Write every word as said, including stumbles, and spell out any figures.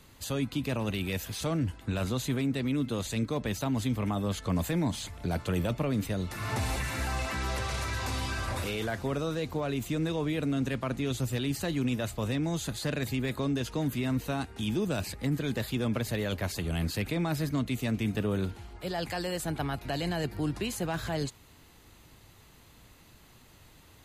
Soy Quique Rodríguez. Son las dos y veinte minutos. En COPE estamos informados. Conocemos la actualidad provincial. El acuerdo de coalición de gobierno entre Partido Socialista y Unidas Podemos se recibe con desconfianza y dudas entre el tejido empresarial castellonense. ¿Qué más es noticia en Tinteruel? El alcalde de Santa Magdalena de Pulpí se baja el